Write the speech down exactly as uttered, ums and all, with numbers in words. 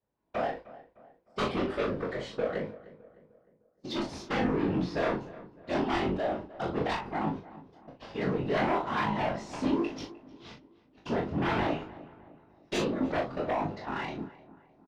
But stay tuned for the bookish story. It's just a spare room, so don't mind the ugly background. Here we go. I have synced with my favorite book of all time.